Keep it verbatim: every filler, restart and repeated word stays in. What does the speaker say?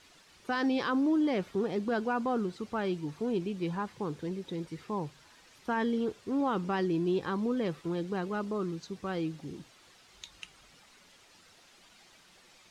Ta ni amúlẹ̀ fún ẹgbẹ́ agbábọ́ọ̀lù Super Eagles fún ìdíje AFCON twenty twenty-four? Sterling Nwabali ni amúlẹ̀ fún ẹgbẹ́ agbábọ́ọ̀lù Super Eagles.